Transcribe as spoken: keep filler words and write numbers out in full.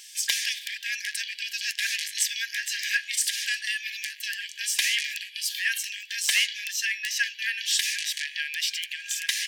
eigentlich an deinem Stand, ich bin ja nicht die ganze